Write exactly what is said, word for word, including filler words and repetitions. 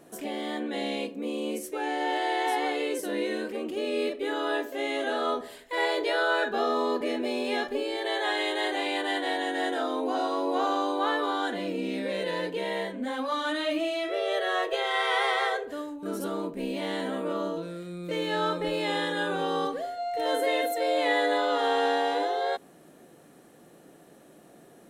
Can make me sway, so you can keep your fiddle and your bow. Give me a piano, oh, oh, oh, I wanna hear it again. I wanna hear it again. Those old piano roll, the old piano roll, 'cause it's piano.